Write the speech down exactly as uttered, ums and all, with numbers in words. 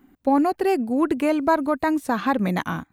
ᱯᱚᱱᱚᱛ ᱨᱮ ᱜᱩᱴ ᱜᱮᱞᱵᱟᱨ ᱜᱚᱴᱟᱝ ᱥᱟᱦᱟᱨ ᱢᱮᱱᱟᱜᱼᱟ ᱾